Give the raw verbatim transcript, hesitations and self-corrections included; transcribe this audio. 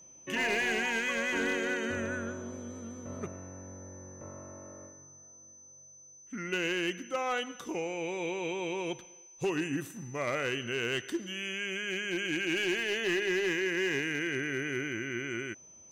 Leg dein Kopf auf meine Knie.